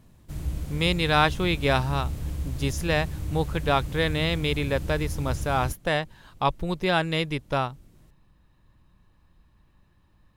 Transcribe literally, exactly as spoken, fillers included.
में निराश होई गेआ हा जिसलै मुक्ख डाक्टरै ने मेरी लत्ता दी समस्या आस्तै आपूं ध्यान नेईं दित्ता।